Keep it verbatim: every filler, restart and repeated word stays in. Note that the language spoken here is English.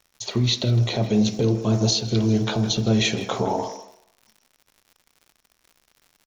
Three stone cabins built by the Civilian Conservation Corps.